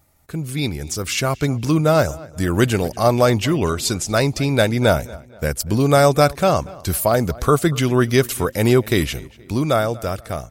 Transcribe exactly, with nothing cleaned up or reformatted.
Convenience of shopping Blue Nile, the original online jeweler since nineteen ninety-nine. That's Blue Nile dot com to find the perfect jewelry gift for any occasion. Blue Nile dot com.